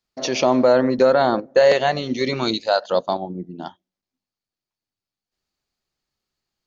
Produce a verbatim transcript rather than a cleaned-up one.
چشام برمیدارم دقیقا اینجوری محیط اطرافمو میبینم.